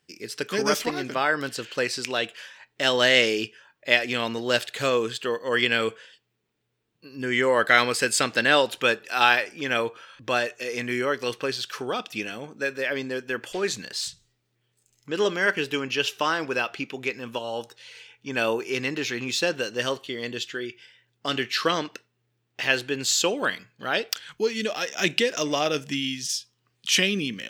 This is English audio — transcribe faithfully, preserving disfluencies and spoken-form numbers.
It's the corrupting yeah, environments of places like L A, at, you know, on the left coast, or, or, you know, New York. I almost said something else, but I, you know, but in New York, those places corrupt, you know, they, they, I mean, they're, they're poisonous. Middle America is doing just fine without people getting involved, you know, in industry. And you said that the healthcare industry under Trump has been soaring, right? Well, you know, I, I get a lot of these chain emails